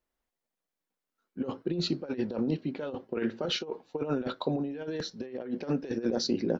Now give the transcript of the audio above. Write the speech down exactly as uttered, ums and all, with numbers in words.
Los principales damnificados por el fallo fueron las comunidades de habitantes de las islas.